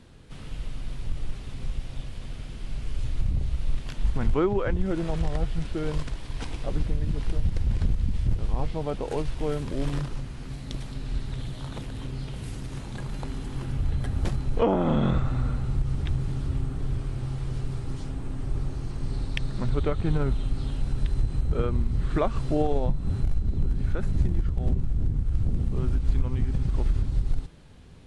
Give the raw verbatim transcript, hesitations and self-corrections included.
Mein Volvo endlich heute noch mal waschen schön. Habe ich nämlich jetzt die Garage noch weiter ausräumen oben. Oh. Man hört da keine ähm, Flachbohrer, die festziehen die Schrauben. Oder sitzt die noch nicht richtig drauf?